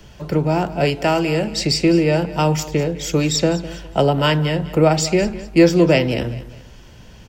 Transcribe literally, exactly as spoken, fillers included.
Pot trobar a Itàlia, Sicília, Àustria, Suïssa, Alemanya, Croàcia i Eslovènia.